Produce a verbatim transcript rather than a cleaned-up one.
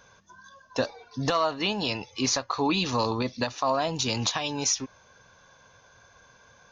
The Ladinian is a coeval with the Falangian Chinese.